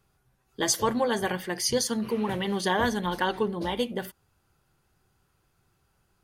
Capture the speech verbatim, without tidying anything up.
Les fórmules de reflexió són comunament usades en el càlcul numèric de funcions.